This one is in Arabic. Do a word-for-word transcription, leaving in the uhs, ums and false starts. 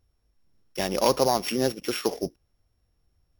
يعني اه طبعا في ناس بتصرخ